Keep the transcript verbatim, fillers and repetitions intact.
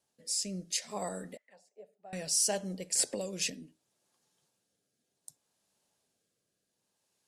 It seemed charred as if by a sudden explosion.